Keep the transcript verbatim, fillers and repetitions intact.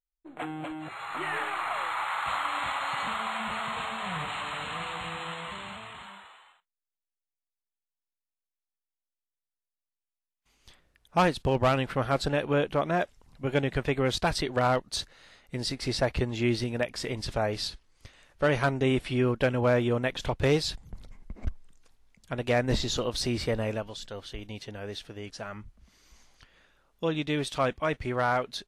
Hi, it's Paul Browning from how to network dot net. We're going to configure a static route in sixty seconds using an exit interface. Very handy if you don't know where your next hop is. And again, this is sort of C C N A level stuff, so you need to know this for the exam. All you do is type iproute